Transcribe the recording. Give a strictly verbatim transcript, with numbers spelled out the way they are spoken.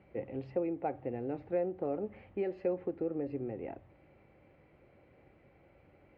el seu impacte en el nostre entorn i el seu futur més immediat.